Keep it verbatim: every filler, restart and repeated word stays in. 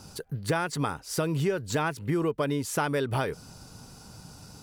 जाँचमा सङ्घीय जाँच ब्युरो पनि सामेल भयो।